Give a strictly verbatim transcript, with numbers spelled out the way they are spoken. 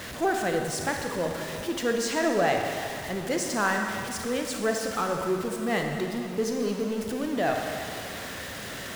Horrified at the spectacle, he turned his head away, and this time his glance rested on a group of men digging busily beneath the window.